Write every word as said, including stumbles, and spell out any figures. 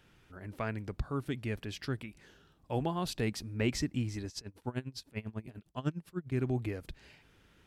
and finding the perfect gift is tricky. Omaha Steaks makes it easy to send friends, family, an unforgettable gift